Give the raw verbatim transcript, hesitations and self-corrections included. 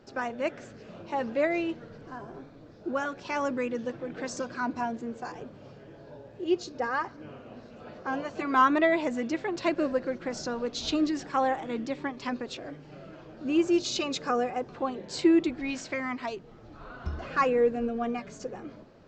by Vicks have very uh, well-calibrated liquid crystal compounds inside. Each dot on the thermometer has a different type of liquid crystal which changes color at a different temperature. These each change color at zero point two degrees Fahrenheit higher than the one next to them.